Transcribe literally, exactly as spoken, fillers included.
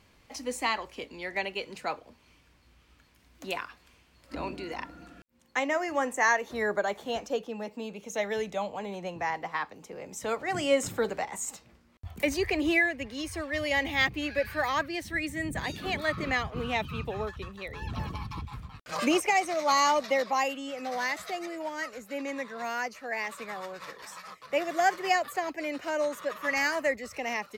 to the saddle kitten, you're gonna get in trouble. Yeah, don't do that. I know he wants out of here, but I can't take him with me because I really don't want anything bad to happen to him. So it really is for the best. As you can hear, the geese are really unhappy, but for obvious reasons, I can't let them out when we have people working here either. These guys are loud, they're bitey, and the last thing we want is them in the garage harassing our workers. They would love to be out stomping in puddles, but for now, they're just gonna have to